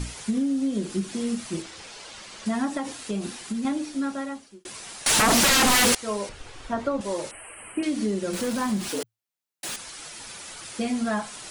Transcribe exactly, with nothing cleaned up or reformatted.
ににいちいち長崎県南島原市町里坊きゅうじゅうろくばんち電話